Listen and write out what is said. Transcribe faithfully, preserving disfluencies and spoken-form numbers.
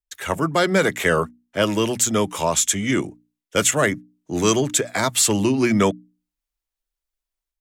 covered by Medicare at little to no cost to you. That's right, little to absolutely no